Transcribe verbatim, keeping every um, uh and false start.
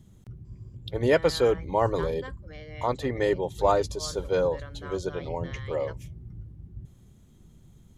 In the episode Marmalade, Auntie Mabel flies to Seville to visit an orange grove.